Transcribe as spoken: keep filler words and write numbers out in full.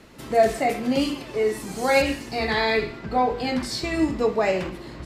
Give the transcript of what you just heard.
The technique is great, and I go into the wave.